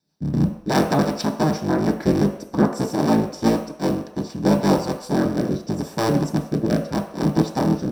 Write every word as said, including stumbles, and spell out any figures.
Ja, doch, ich habe auch schon mal gekündigt, praxisorientiert und ich werde sozusagen, wenn ich diese Folge diesmal gehört habe und dich dann